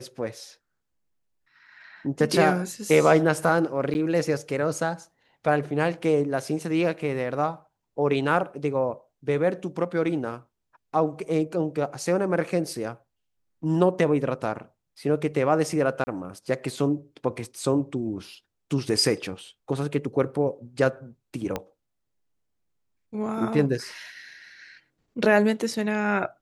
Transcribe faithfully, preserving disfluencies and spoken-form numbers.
después. Muchacha, Dios, qué es... vainas tan horribles y asquerosas. Para al final que la ciencia diga que de verdad orinar, digo, beber tu propia orina, aunque, eh, aunque sea una emergencia, no te va a hidratar, sino que te va a deshidratar más, ya que son, porque son tus, tus desechos, cosas que tu cuerpo ya tiró. Wow. ¿Entiendes? Realmente suena